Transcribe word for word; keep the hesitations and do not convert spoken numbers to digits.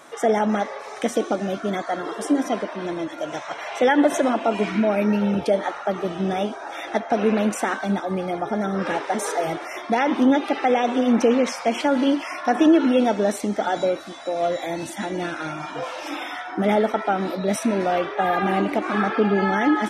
Salamat kasi pag may tinatanong ako, sinasagot mo naman agad ako. Salamat sa mga pag-good morning dyan at pag-good night at pag-remind sa akin na uminom ako ng gatas. Ayan. Dad, ingat ka palagi. Enjoy your special day. Continue being a blessing to other people and sana uh, malalo ka pang bless mo, Lord, para marami ka pang matulungan at